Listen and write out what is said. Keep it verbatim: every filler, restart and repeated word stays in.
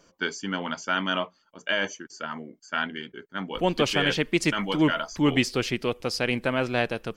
Simeone számára az első számú szárnyvédők. Nem volt pontosan, Piqué, és egy picit túl, túlbiztosította, szerintem ez lehetett a